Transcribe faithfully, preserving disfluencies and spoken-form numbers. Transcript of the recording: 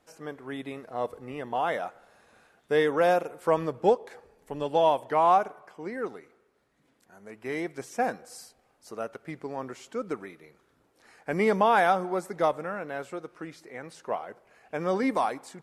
Testament reading of Nehemiah. They read from the book, from the law of God, clearly, and they gave the sense so that the people understood the reading. And Nehemiah, who was the governor, and Ezra the priest and scribe, and the Levites who